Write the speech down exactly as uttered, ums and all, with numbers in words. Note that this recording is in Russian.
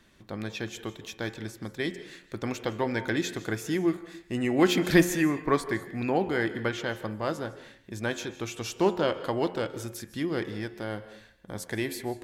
там начать что-то читать или смотреть, потому что огромное количество красивых и не очень красивых, просто их много и большая фан-база, и значит то, что что-то кого-то зацепило, и это, скорее всего,